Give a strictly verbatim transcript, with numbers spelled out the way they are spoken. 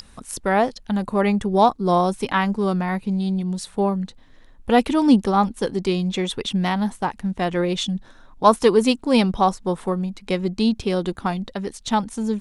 spirit and according to what laws the Anglo-American Union was formed, but I could only glance at the dangers which menaced that confederation, whilst it was equally impossible for me to give a detailed account of its chances of